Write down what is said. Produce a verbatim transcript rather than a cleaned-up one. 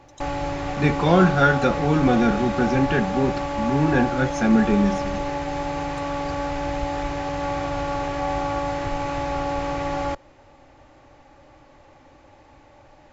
They called her the Old Mother who presented both moon and earth simultaneously.